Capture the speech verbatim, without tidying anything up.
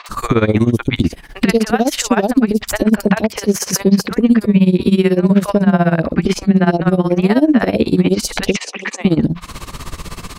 не наступить. То есть для вас еще важно быть в постоянном контакте со своими сотрудниками и, ну, условно, быть с ними на одной волне, да, и иметь все точки соприкосновения.